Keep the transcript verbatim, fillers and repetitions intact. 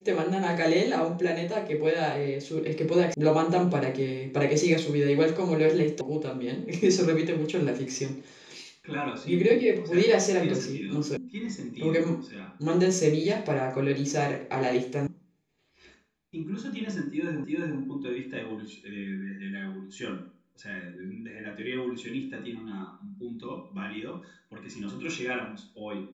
te mandan a Kal-El, a un planeta que pueda, eh, su, que pueda, lo mandan para que, para que siga su vida, igual como lo es la historia también, eso repite mucho en la ficción. Claro, sí. Y creo que o pudiera sea, ser algo así, sentido. no sé. Tiene sentido, Porque o sea, manden semillas para colonizar a la distancia. Incluso tiene sentido desde, desde un punto de vista de, de, de la evolución. O sea, desde la teoría evolucionista tiene una, un punto válido, porque si nosotros llegáramos hoy